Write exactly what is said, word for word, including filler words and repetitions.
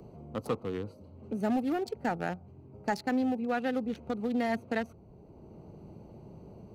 A co to jest? Zamówiłam ci kawę. Kaśka mi mówiła, że lubisz podwójne espresso.